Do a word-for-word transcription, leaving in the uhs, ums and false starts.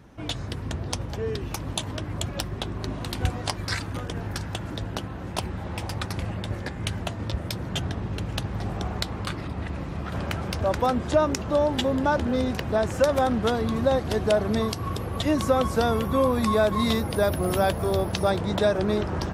Tabancam dolu mermi de seven böyle eder mi? İnsan sevduğu yeri de bırakıp da gider mi?